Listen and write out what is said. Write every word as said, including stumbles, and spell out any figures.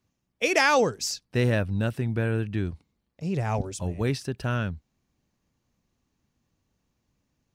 Eight hours. They have nothing better to do. Eight hours, man. A waste of time.